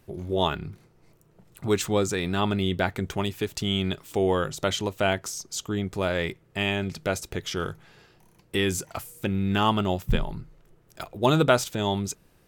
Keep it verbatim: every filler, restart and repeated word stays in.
one, which was a nominee back in twenty fifteen for special effects, screenplay, and Best Picture, is a phenomenal film. One of the best films